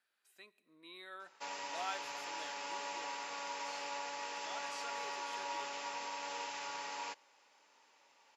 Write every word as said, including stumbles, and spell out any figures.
Think near, live from their New York office. Not as sunny as it should be.